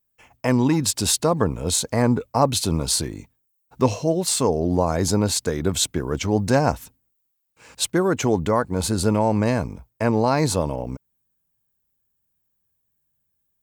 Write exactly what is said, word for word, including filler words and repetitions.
and leads to stubbornness and obstinacy. The whole soul lies in a state of spiritual death. Spiritual darkness is in all men and lies on all men.